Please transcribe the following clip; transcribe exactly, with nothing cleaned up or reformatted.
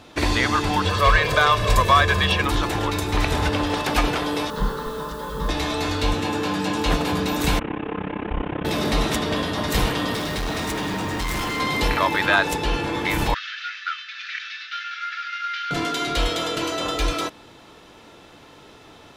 Naval forces are inbound to provide additional support. Copy that. Reinforce.